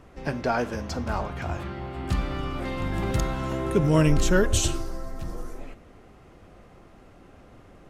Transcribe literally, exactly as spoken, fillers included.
and dive into Malachi. Good morning, church.